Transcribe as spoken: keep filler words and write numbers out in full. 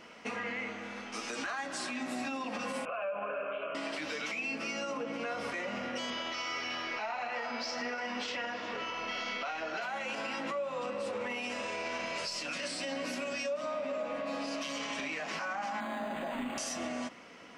The nights you filled with fireworks, do they leave you with nothing? I'm still enchanted by the light you brought to me. Still listen through your